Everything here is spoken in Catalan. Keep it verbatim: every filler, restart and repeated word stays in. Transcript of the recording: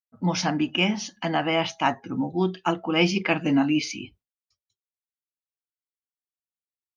moçambiquès en haver estat promogut al col·legi cardenalici.